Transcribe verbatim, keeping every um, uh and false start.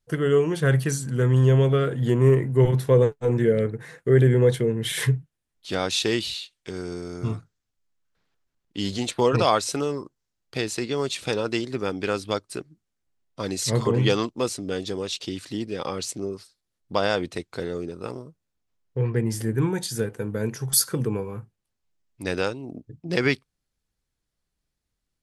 Gol olmuş. Herkes Lamine Yamal'a yeni GOAT falan diyor abi. Öyle bir maç olmuş. Ya şey e, Hı. ilginç bu arada, Arsenal P S G maçı fena değildi, ben biraz baktım. Hani Abi skor on, yanıltmasın, bence maç keyifliydi. Arsenal bayağı bir tek kale oynadı ama. on ben izledim maçı zaten. Ben çok sıkıldım ama. Neden? Ne bek